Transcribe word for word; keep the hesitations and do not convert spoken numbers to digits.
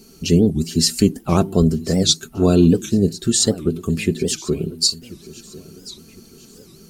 Jing with his feet up on the desk while looking at two separate computer screens.